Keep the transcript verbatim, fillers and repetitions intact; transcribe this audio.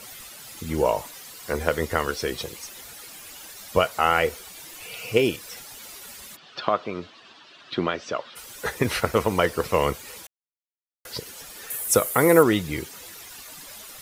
you all and having conversations. But I hate talking to myself in front of a microphone. So I'm going to read you